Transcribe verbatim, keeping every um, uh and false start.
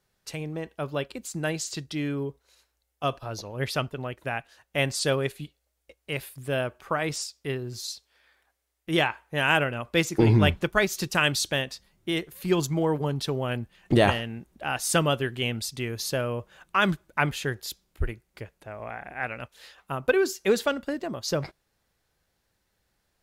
entertainment of like, it's nice to do a puzzle or something like that. And so if you, if the price is, yeah, yeah, I don't know, basically mm-hmm. like the price to time spent, it feels more one-to-one yeah. than uh, some other games do. So I'm, I'm sure it's pretty good though. I, I don't know. Uh, but it was, it was fun to play the demo. So